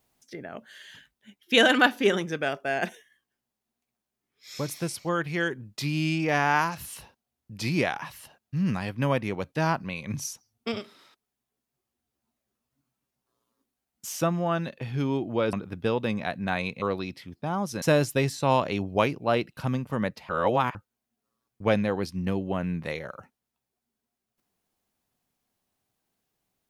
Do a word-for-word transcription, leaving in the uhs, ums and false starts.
you know, feeling my feelings about that. What's this word here? Diath? Diath. Hmm, I have no idea what that means. Mm. Someone who was in the building at night in early two thousand says they saw a white light coming from a tower when there was no one there.